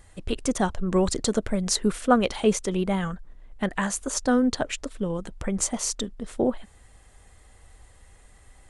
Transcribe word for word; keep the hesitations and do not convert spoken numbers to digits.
They picked it up and brought it to the prince, who flung it hastily down, and as the stone touched the floor, the princess stood before him.